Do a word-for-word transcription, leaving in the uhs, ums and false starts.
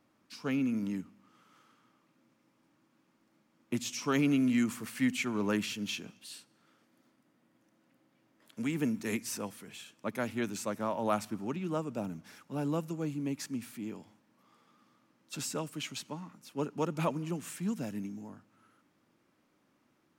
training you. It's training you for future relationships. We even date selfish. Like I hear this, like I'll, I'll ask people, what do you love about him? Well, I love the way he makes me feel. It's a selfish response. What, what about when you don't feel that anymore?